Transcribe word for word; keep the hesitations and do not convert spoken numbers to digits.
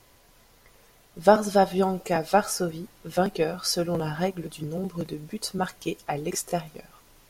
Warszawianka Varsovie vainqueur selon la règle du nombre de buts marqués à l'extérieur.